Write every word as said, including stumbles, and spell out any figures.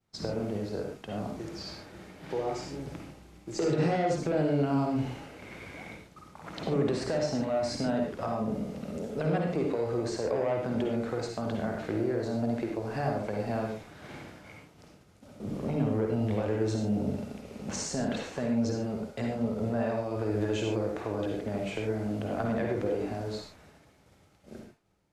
seventies that uh, it's blossomed. It has been, um, we were discussing last night, um, there are many people who say, oh, I've been doing correspondent art for years, and many people have. They have, you know, written letters and sent things in, in the mail of a visual or poetic nature, and uh, I mean, everybody has